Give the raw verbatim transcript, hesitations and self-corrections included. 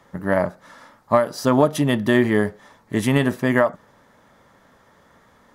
graph. Alright, so what you need to do here is you need to figure out